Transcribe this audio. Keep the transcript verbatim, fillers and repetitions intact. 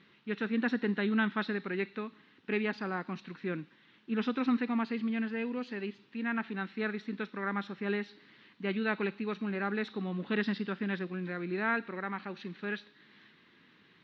y ochocientos setenta y uno en fase de proyecto previas a la construcción. Y los otros once coma seis millones de euros se destinan a financiar distintos programas sociales de ayuda a colectivos vulnerables como mujeres en situaciones de vulnerabilidad, el programa Housing First